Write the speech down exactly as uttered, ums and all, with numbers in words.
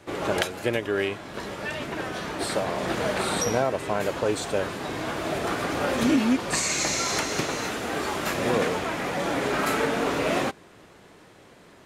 kind of vinegary sauce. So now to find a place to eat. Whoa.